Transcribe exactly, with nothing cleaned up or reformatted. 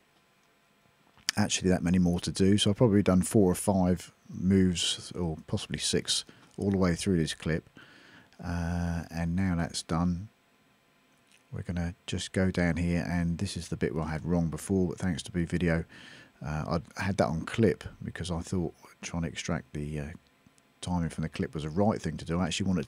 actually that many more to do. So I've probably done four or five moves, or possibly six, all the way through this clip. Uh, and now that's done, we're going to just go down here, and this is the bit where I had wrong before, but thanks to BVideo, uh, I had that on clip because I thought trying to extract the uh, timing from the clip was the right thing to do. I actually wanted